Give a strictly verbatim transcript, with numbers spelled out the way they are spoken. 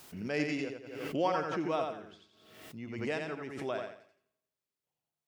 maybe one or two others, and you begin to reflect.